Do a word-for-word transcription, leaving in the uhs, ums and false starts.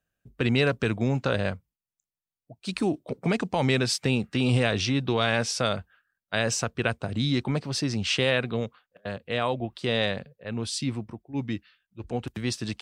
Primeira pergunta é, o que que o, como é que o Palmeiras tem, tem reagido a essa, a essa pirataria? Como é que vocês enxergam? É, é algo que é, é nocivo para o clube do ponto de vista de que